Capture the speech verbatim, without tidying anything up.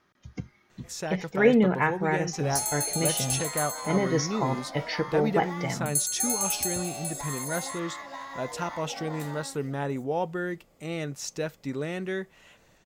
If three new apparatuses are commissioned, then it is called a triple letdown. W W E signs two Australian independent wrestlers, uh, top Australian wrestler Maddie Wahlberg and Steph De Lander.